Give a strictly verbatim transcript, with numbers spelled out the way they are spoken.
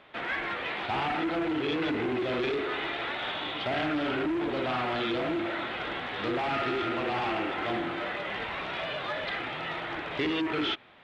सात्विकम येन भूतले स्वयं रूप गदामयम ददाति सुपदार्थम। हे कृष्ण